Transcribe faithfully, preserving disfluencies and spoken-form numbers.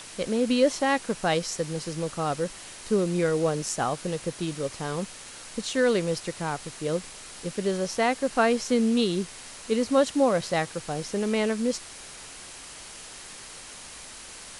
"It may be a sacrifice," said Missus Micawber, "to immure one's self in a cathedral town; but surely, Mister Copperfield, if it is a sacrifice in me, it is much more a sacrifice in a man of Mister